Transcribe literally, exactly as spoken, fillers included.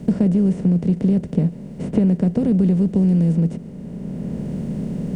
находилась внутри клетки, стены которой были выполнены из материала.